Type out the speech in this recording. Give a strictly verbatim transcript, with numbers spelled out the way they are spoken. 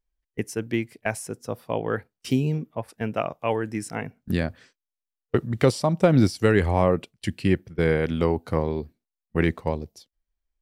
it's a big asset of our team of and our design. Yeah, but because sometimes it's very hard to keep the local, what do you call it?